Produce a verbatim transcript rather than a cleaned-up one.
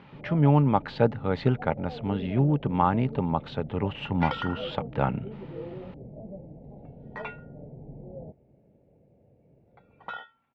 چھُ میون مقصد حٲصِل کرنس منٛز یوٗت معنی تہٕ مقصد روٚس محسوٗس سپدان